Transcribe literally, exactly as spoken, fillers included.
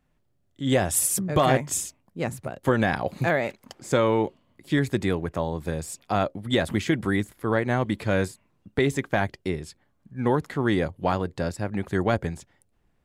Yes, okay. but... Yes, but... For now. All right. So here's the deal with all of this. Uh, yes, we should breathe for right now because basic fact is North Korea, while it does have nuclear weapons,